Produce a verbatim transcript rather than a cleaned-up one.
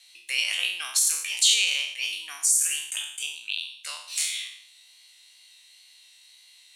per il nostro piacere, per il nostro intrattenimento.